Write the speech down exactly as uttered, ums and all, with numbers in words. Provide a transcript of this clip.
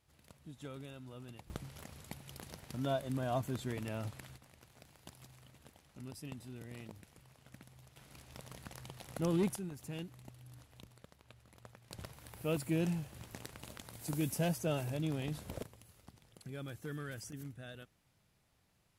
Just joking, I'm loving it. I'm not in my office right now. I'm listening to the rain. No leaks in this tent. Feels good. It's a good test uh, anyways. I got my Thermarest sleeping pad up.